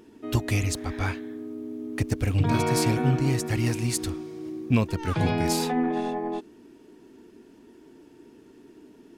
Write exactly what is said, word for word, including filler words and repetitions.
Tú que eres papá, que te preguntaste si algún día estarías listo. No te preocupes.